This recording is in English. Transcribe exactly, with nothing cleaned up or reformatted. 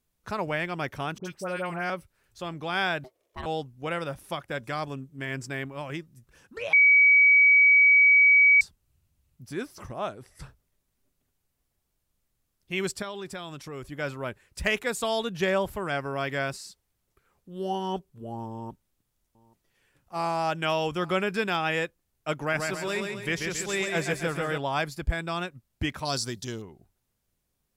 kind of weighing on my conscience that I don't have. So I'm glad old whatever the fuck that goblin man's name. Oh, he. Jesus Christ. He was totally telling the truth. You guys are right. Take us all to jail forever, I guess. Womp womp. Uh, no, they're going to deny it aggressively, aggressively viciously, viciously, as if their very lives depend on it, because they do.